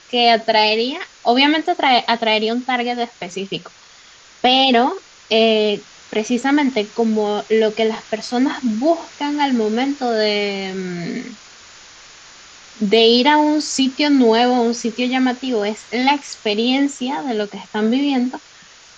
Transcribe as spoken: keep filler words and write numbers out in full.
que atraería, obviamente atrae, atraería un target específico, pero eh, precisamente como lo que las personas buscan al momento de, de ir a un sitio nuevo, un sitio llamativo, es la experiencia de lo que están viviendo,